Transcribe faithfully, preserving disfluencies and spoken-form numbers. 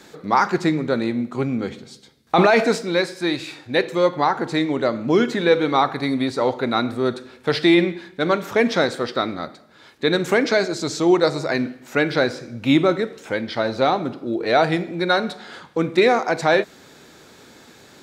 Marketingunternehmen gründen möchtest. Am leichtesten lässt sich Network Marketing oder Multilevel Marketing, wie es auch genannt wird, verstehen, wenn man Franchise verstanden hat. Denn im Franchise ist es so, dass es einen Franchisegeber gibt, Franchiser mit O R hinten genannt, und der erteilt